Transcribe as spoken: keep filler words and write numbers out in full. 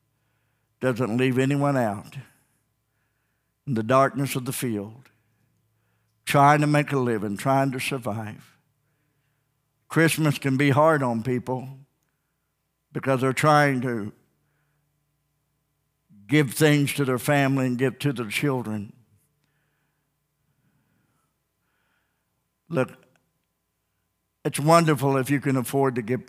doesn't leave anyone out in the darkness of the field, trying to make a living, trying to survive. Christmas can be hard on people because they're trying to give things to their family and give to their children. Look, it's wonderful if you can afford to give